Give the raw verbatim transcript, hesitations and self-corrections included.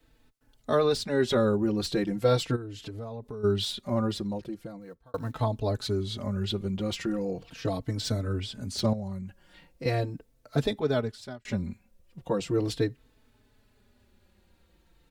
Our listeners are real estate investors, developers, owners of multifamily apartment complexes, owners of industrial shopping centers, and so on. And I think without exception, of course, real estate